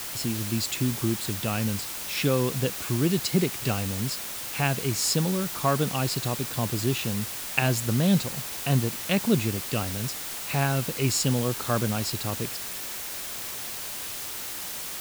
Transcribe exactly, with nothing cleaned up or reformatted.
These two groups of diamonds show that peridotitic diamonds have a similar carbon isotopic composition as the mantle, and that eclogitic diamonds have a similar carbon isotopic